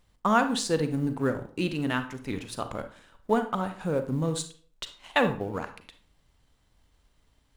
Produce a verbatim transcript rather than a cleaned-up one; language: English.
I was sitting in the grill eating an after-theatre supper when I heard the most terrible racket.